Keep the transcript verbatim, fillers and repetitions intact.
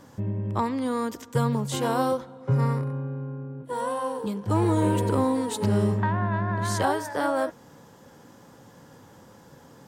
Помню, ты тогда молчал. Не думаю, что он устал. Все стало